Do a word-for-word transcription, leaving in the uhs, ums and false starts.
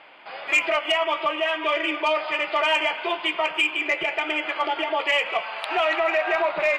Ritroviamo togliendo i rimborsi elettorali a tutti i partiti immediatamente, come abbiamo detto. Noi non li abbiamo presi.